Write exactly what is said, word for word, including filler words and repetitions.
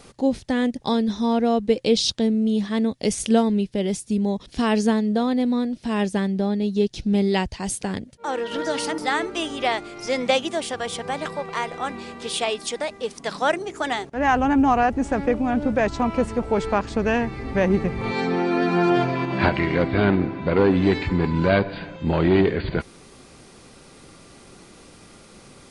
گفتند آنها را به عشق میهن و اسلام میفرستیم و فرزندانمان فرزندان یک ملت هستند. آرزو داشتن زن بگیرن، زندگی داشته باشه، ولی خب الان که شهید شده افتخار میکنن. ولی الانم ناراحت نیستم، فکر میکنم تو بچه‌ام کسی که خوشبخت شده وحیده. حقیقتاً برای یک ملت مایه افتخار